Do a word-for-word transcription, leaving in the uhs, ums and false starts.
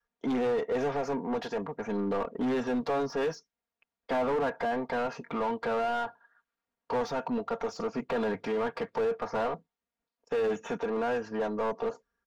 Y de, eso fue hace mucho tiempo que se inundó. Y desde entonces, cada huracán, cada ciclón, cada cosa como catastrófica en el clima que puede pasar, se, se termina desviando a otros